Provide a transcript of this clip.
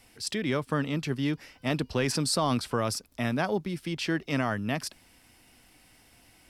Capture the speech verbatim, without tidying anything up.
studio for an interview and to play some songs for us, and that will be featured in our next